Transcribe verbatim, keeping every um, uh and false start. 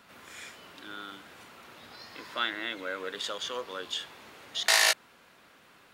Uh, you can find it anywhere where they sell saw blades.